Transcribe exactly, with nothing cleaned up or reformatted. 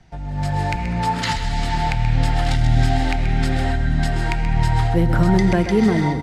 Willkommen bei GEMALO.